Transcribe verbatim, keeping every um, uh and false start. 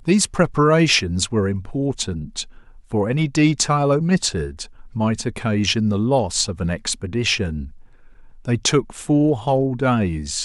These preparations were important, for any detail omitted might occasion the loss of an expedition. They took four whole days.